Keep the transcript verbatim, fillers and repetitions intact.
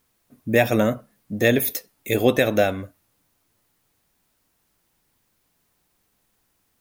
Berlin, Delft et Rotterdam.